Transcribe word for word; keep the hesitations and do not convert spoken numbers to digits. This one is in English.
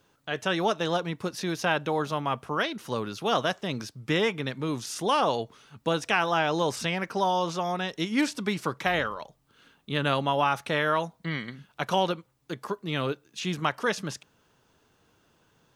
I tell you what, they let me put suicide doors on my parade float as well. That thing's big and it moves slow, but it's got like a little Santa Claus on it. It used to be for Carol, you know, my wife Carol. Mm. I called it, you know, she's my Christmas.